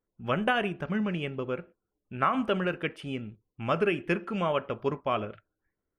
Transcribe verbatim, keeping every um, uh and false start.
வண்டாரி தமிழ்மணி என்பவர் நாம் தமிழர் கட்சியின் மதுரை தெற்கு மாவட்ட பொறுப்பாளர்.